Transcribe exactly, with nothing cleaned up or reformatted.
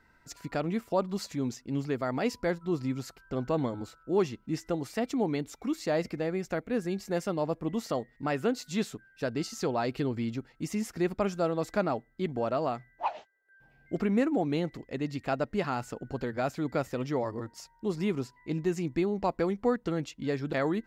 que ficaram de fora dos filmes e nos levar mais perto dos livros que tanto amamos. Hoje, listamos sete momentos cruciais que devem estar presentes nessa nova produção. Mas antes disso, já deixe seu like no vídeo e se inscreva para ajudar o nosso canal. E bora lá! O primeiro momento é dedicado a Pirraça, o Pottergaster do Castelo de Hogwarts. Nos livros, ele desempenha um papel importante e ajuda Harry